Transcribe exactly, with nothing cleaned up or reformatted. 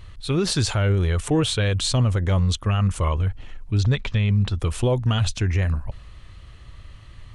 So this is how the aforesaid son of a gun's grandfather was nicknamed the Flogmaster General.